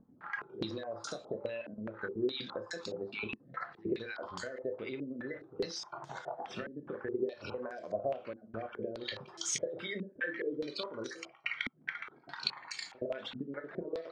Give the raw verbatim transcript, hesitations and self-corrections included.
He's now stuck up there and left to read a centre of this sheet to get it out. It's very difficult. Even when you lift this, it's very difficult to get him out of a half when I'm halfway down. If you know it goes on the top of it, I actually didn't really come up.